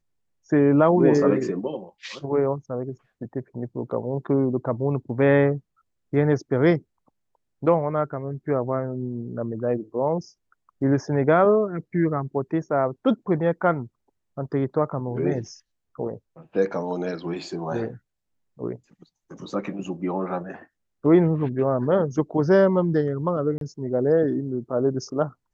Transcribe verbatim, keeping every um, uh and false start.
C'est là où Nous, on savait que les, c'est mort. Ouais. ouais, on savait que c'était fini pour le Cameroun, que le Cameroun ne pouvait rien espérer. Donc, on a quand même pu avoir une- la médaille de bronze. Et le Sénégal a pu remporter sa toute première CAN en territoire Oui, camerounaise. Oui, la terre camerounaise, oui, c'est oui, vrai. oui. C'est pour ça qu'ils nous oublieront jamais. Oui, nous oublions la main. Je causais même dernièrement avec un Sénégalais, il me parlait de cela.